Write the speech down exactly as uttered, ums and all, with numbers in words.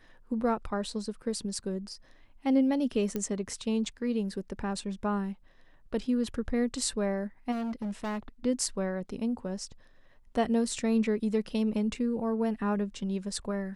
who brought parcels of Christmas goods, and in many cases had exchanged greetings with the passers-by, but he was prepared to swear, and, in fact, did swear at the inquest, that no stranger either came into or went out of Geneva Square.